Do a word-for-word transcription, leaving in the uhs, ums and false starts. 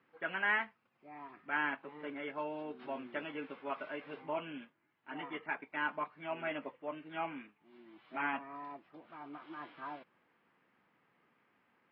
chẳng á ba tục tình ai hô bom chẳng ai dương tục vọt ai thực bôn anh ấy chỉ thả bị cá bọc nhom hay là bọc bôn nhom ba